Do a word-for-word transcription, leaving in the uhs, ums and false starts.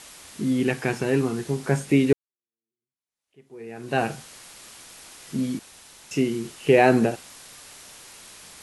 Y la casa del man es un castillo que puede andar. Y sí, que anda.